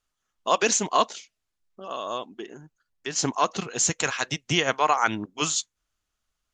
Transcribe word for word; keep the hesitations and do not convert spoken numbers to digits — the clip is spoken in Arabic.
اه بيرسم قطر. اه آه، بي- بيرسم قطر. السكه الحديد دي عباره عن جزء